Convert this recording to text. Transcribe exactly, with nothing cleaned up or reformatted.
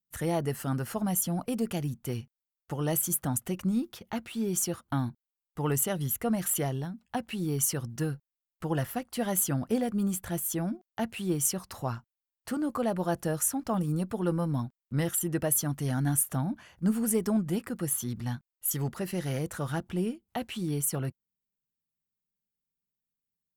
Prêt à des fins de formation et de qualité. Pour l'assistance technique, appuyez sur un. Pour le service commercial, appuyez sur deux. Pour la facturation et l'administration, appuyez sur trois. Tous nos collaborateurs sont en ligne pour le moment. Merci de patienter un instant, nous vous aidons dès que possible. Si vous préférez être rappelé, appuyez sur le